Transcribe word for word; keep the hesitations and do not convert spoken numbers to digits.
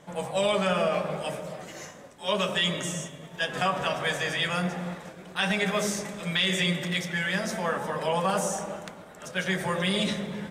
of all the of all the things that helped us with this event. I think it was an amazing experience for, for all of us, especially for me.